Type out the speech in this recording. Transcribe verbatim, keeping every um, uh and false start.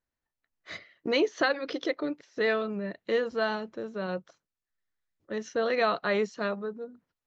Nem sabe o que que aconteceu, né? Exato, exato. Mas foi legal. Aí sábado.